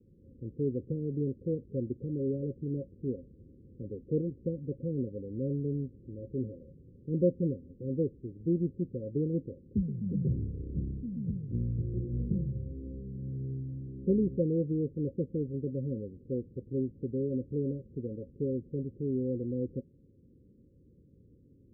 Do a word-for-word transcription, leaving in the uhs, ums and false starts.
until the Caribbean court can become a reality next year. And they couldn't stop the carnival in London's Notting Hill. I'm Betsy Miles, and this is B B C Caribbean Report. Police and aviation officials in the Bahamas faced the police today in a plane accident that killed twenty-two-year-old American